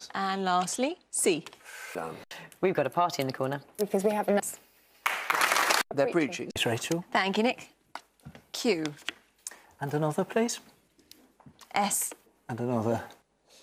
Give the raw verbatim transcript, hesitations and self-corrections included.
And lastly, C. Done. We've got a party in the corner. Because we have a... They're preaching. It's Rachel. Thank you, Nick. Q. And another, please. S. And another.